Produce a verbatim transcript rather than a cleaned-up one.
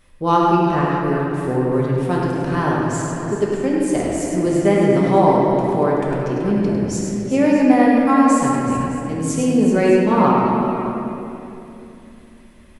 walking backward and forward in front of the palace, with the princess, who was then in the hall with the four and twenty windows, hearing a man cry something, and seeing a great mob.